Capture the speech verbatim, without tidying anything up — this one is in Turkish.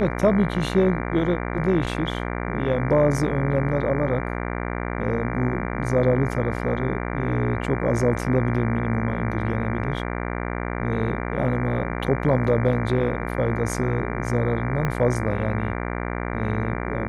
Evet, tabii kişiye göre değişir. Yani bazı önlemler alarak e, bu zararlı tarafları e, çok azaltılabilir, minimuma indirgenebilir. E, Yani ama toplamda bence faydası zararından fazla. Yani e, ya